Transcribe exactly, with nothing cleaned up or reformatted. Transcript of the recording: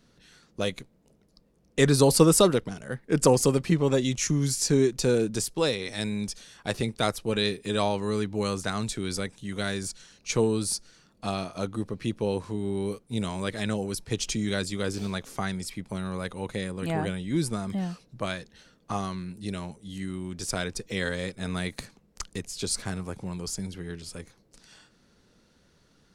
Like, it is also the subject matter. It's also the people that you choose to, to display. And I think that's what it, it all really boils down to, is like, you guys chose uh, a group of people who, you know, like, I know it was pitched to you guys. You guys didn't like find these people and were like, okay, like yeah. we're going to use them. Yeah. But, um, you know, you decided to air it. And like, it's just kind of like one of those things where you're just like,